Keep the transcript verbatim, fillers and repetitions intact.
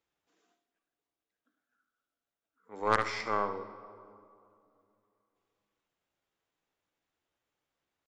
варшава